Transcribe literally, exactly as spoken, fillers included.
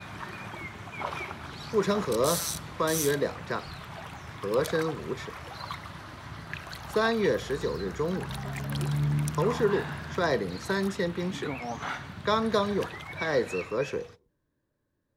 护城河宽约两丈，河深五尺。三月十九日中午，同世禄率领三千兵士，刚刚用太子河水